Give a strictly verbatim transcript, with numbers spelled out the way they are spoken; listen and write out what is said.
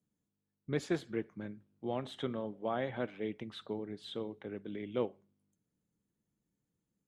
Missus Brickman wants to know why her rating score is so terribly low.